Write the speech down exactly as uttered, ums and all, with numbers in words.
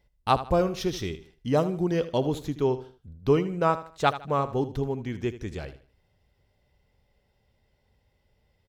আপ্যায়ন শেষে ইয়াংগুনে অবস্থিত দৈংনাক চাকমা বৌদ্ধমন্দির দেখতে যাই